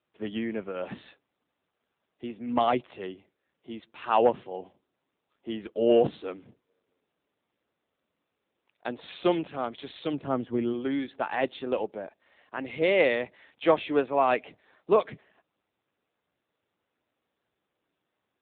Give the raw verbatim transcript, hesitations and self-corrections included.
the universe. He's mighty. He's powerful. He's awesome. And sometimes, just sometimes, we lose that edge a little bit. And here, Joshua's like, look,